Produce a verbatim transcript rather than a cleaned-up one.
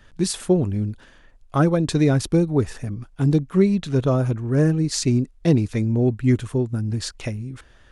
This forenoon I went to the iceberg with him, and agreed that I had rarely seen anything more beautiful than this cave.